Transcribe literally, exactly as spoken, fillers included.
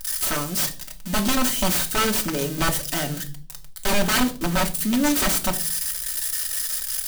Franz begins his first name with M, and then refused to